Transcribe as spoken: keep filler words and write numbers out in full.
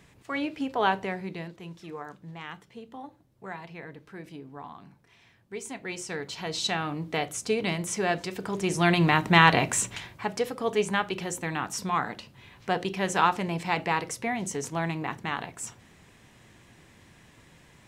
For you people out there who don't think you are math people, we're out here to prove you wrong. Recent research has shown that students who have difficulties learning mathematics have difficulties not because they're not smart, but because often they've had bad experiences learning mathematics.